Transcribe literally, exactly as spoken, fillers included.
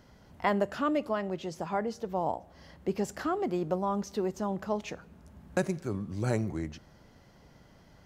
And the comic language is the hardest of all, because comedy belongs to its own culture. I think the language